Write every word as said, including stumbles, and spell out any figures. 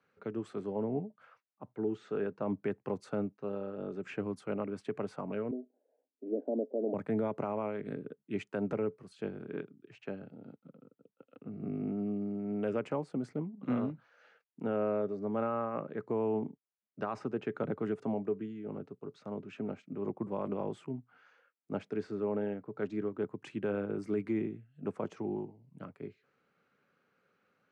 každou sezónu a plus je tam pět procent ze všeho, co je na dvě stě padesát milionů. Když necháme stranou marketingová práva, jež tender prostě ještě nezačal, si myslím. Mm. To znamená, jako dá se teď čekat, jako, že v tom období, ono je to podepsáno tuším na, do roku dva tisíce dvacet osm, na čtyři sezóny, jako každý rok jako přijde z ligy do fačru nějakých